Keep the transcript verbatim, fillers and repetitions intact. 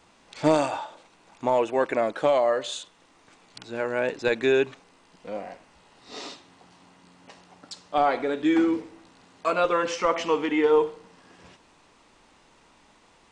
I'm always working on cars. Is that right? Is that good? Alright. Alright, gonna do another instructional video.